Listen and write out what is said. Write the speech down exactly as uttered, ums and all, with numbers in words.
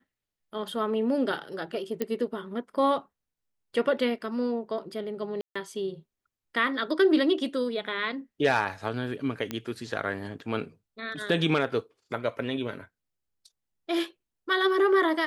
Oh, suamimu nggak nggak kayak gitu-gitu banget kok. Coba deh kamu kok jalin komunikasi. Kan, aku kan bilangnya gitu, ya kan? Ya, soalnya emang kayak gitu sih caranya. Cuman, terusnya Nah, gimana tuh? Tanggapannya gimana? eh, malah marah-marah, Kak.